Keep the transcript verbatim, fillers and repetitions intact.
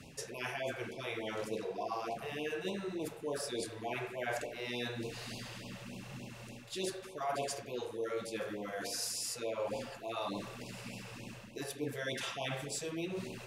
and I have been playing around with it a lot. And then, of course, there's Minecraft and just projects to build roads everywhere. So, um, it's been very time-consuming.